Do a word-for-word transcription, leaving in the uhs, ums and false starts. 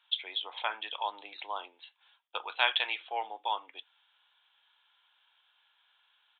monasteries were founded on these lines, but without any formal bond between